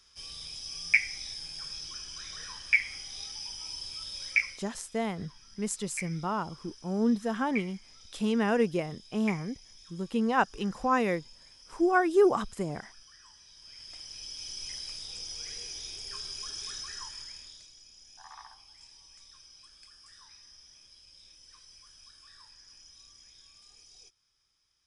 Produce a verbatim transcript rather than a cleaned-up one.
Just then, Mister Simba, who owned the honey, came out again and, looking up, inquired, "Who are you up there?"